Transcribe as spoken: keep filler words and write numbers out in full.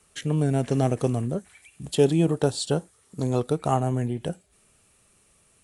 പ്രശ്നം ഇതിനകത്ത് നടക്കുന്നുണ്ട്. ചെറിയൊരു ടെസ്റ്റ് നിങ്ങൾക്ക് കാണാൻ വേണ്ടിയിട്ട്